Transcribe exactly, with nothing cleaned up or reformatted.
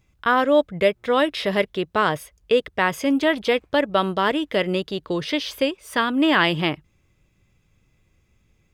आरोप डेट्रॉइट शहर के पास एक पैसेंजर जेट पर बमबारी करने की कोशिश से सामने आए हैं।